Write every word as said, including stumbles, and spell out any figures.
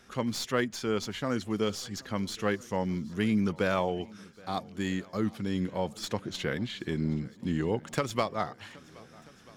come straight to, so Shallow's with us, he's come straight from ringing the bell at the opening of the Stock Exchange in New York. Tell us about that.